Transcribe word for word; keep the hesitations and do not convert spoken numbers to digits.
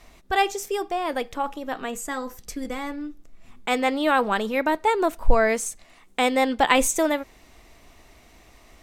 But I just feel bad, like, talking about myself to them. And then, you know, I want to hear about them, of course. And then, but I still never...